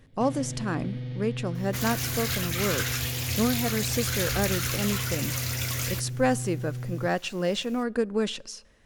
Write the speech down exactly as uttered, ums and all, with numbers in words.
All this time, Rachel had not spoken a word, nor had her sister uttered anything expressive of congratulation or good wishes.